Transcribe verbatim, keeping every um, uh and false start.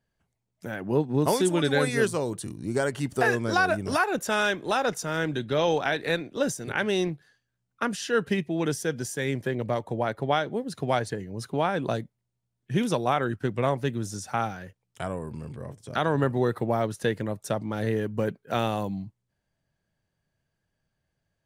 All right, we'll we'll Only see what it is. Only years old too. You got to keep throwing that. A lot of, you know. lot of time, a lot of time to go. I, and listen, I mean, I'm sure people would have said the same thing about Kawhi. Kawhi, what was Kawhi taking? Was Kawhi like, he was a lottery pick, but I don't think it was as high. I don't remember off the top. I don't remember where Kawhi was taken off the top of my head, but um,